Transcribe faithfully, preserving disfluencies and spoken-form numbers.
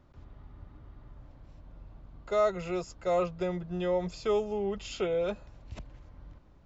как же с каждым днем все лучше